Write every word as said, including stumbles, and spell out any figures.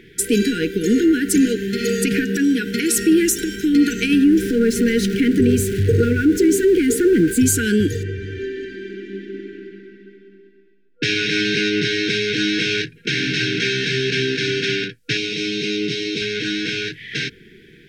電台廣東話節目，即刻登入 sbs.com.au forward slash Cantonese， 瀏覽最新嘅新聞資訊。